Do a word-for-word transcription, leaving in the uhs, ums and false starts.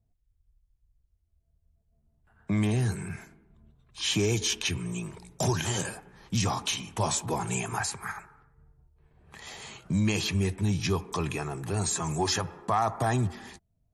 Men hech kimning quli yoki posboni emasman. Mehmetni yo'q qilganimdan so'ng o'sha papang